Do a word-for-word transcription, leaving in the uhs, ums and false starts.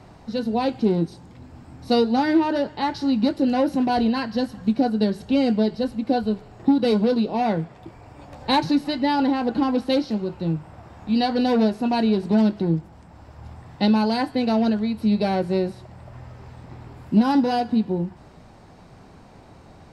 Just white kids. So learn how to actually get to know somebody, not just because of their skin, but just because of who they really are. Actually sit down and have a conversation with them. You never know what somebody is going through. And my last thing I want to read to you guys is, non-black people,